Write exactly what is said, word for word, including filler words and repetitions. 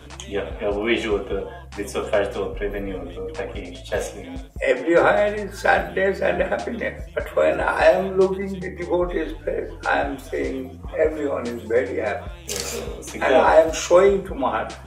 Я, я увижу это лицо каждого преданного, то такие счастливые. Everywhere is sadness and happiness. But when I am looking the devotee's face, I am saying everyone is very happy. And I am showing to Maharaj.